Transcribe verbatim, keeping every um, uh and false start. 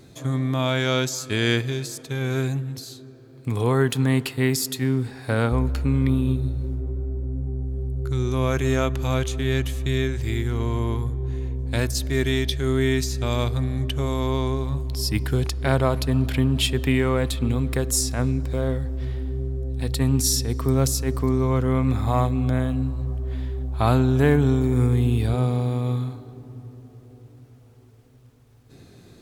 to my assistance. Lord, make haste to help me. Gloria Patri et Filio et Spiritui Sancto, sicut erat in principio et nunc et semper et in saecula saeculorum. Amen. Alleluia.